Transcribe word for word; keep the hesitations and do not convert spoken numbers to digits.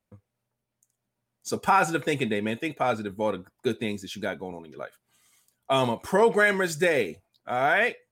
So positive thinking day, man. Think positive of all the good things that you got going on in your life. Um, a Programmer's Day. All right.